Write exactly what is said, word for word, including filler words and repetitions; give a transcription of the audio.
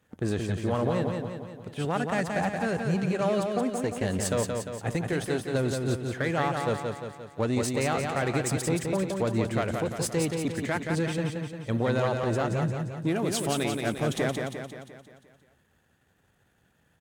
position if you want to win. But there's a lot of guys back there that need to get all those points they can. So I think there's, there's those, those trade-offs of whether you stay out and try to get some stage points, whether you try to flip the stage, keep your track position, and where that all plays out. You know what's funny? Posty,